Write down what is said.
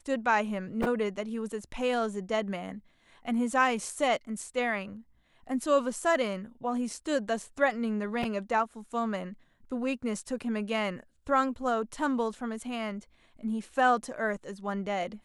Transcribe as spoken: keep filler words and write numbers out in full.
stood by him noted that he was as pale as a dead man, and his eyes set and staring. And so of a sudden, while he stood thus threatening the ring of doubtful foemen, the weakness took him again, Throngplo tumbled from his hand, and he fell to earth as one dead.